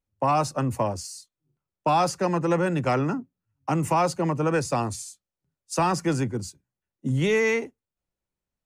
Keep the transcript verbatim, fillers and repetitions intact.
پاس انفاس. پاس کا مطلب ہے نکالنا، انفاس کا مطلب ہے سانس، سانس کے ذکر سے. یہ